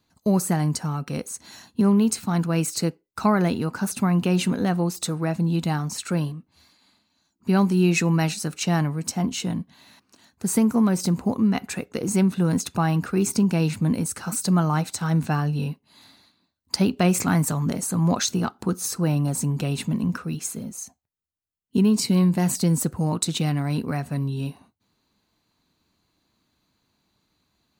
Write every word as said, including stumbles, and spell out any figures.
or selling targets, you'll need to find ways to correlate your customer engagement levels to revenue downstream. Beyond the usual measures of churn and retention, the single most important metric that is influenced by increased engagement is customer lifetime value. Take baselines on this and watch the upward swing as engagement increases. You need to invest in support to generate revenue.